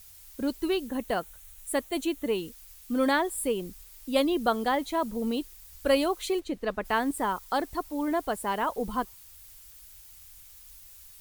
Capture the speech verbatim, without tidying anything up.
ऋत्विक घटक, सत्यजित रे, मृणाल सेन यांनी बंगालच्या भूमीत प्रयोगशील चित्रपटांचा अर्थपूर्ण पसारा उभा